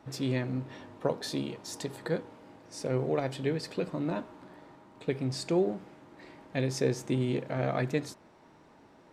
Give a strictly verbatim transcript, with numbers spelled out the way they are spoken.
T M proxy certificate. So all I have to do is click on that, click install, and it says the uh, identity